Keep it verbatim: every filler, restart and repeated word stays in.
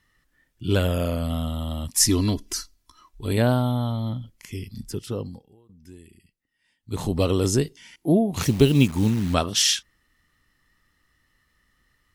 לציונות. הוא היה כניצול שואה מאוד מחובר לזה. הוא חיבר ניגון מרש,